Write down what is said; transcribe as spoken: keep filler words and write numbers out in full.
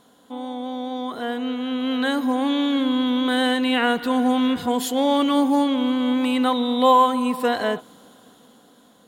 أنهم مانعتهم حصونهم من الله فأتوا